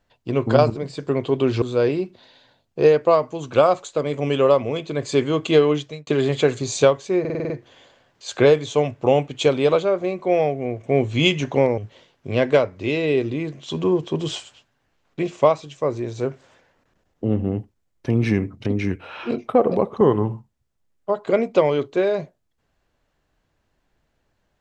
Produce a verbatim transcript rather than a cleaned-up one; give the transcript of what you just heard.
E no caso também Uhum. que você perguntou dos jogos aí, é, para os gráficos também vão melhorar muito, né? Que você viu que hoje tem inteligência artificial que você escreve só um prompt ali, ela já vem com, com vídeo, com em H D ali, tudo, tudo bem fácil de fazer, sabe? Uhum. Entendi, entendi. E, Cara, bacana. bacana então, eu até